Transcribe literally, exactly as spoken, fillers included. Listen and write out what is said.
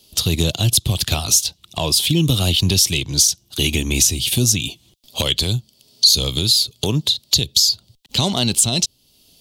Beiträge als Podcast aus vielen Bereichen des Lebens regelmäßig für Sie. Heute Service und Tipps. Kaum eine Zeit